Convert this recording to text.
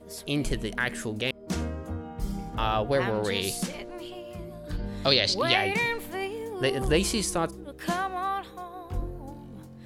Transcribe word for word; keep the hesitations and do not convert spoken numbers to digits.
into the actual game. Uh, where were we? Oh yes, yeah. Lacey starts.